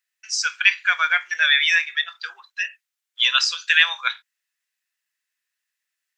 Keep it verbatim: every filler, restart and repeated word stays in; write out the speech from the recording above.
se ofrezca a pagarle la bebida que menos te guste, y en azul tenemos gas.